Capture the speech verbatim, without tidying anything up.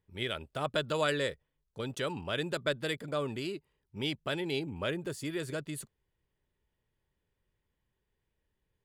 మీరంతా పెద్దవాళ్ళే, కొంచెం మరింత పెద్దరికంగా ఉండి, మీ పనిని మరింత సీరియస్గా తీసు.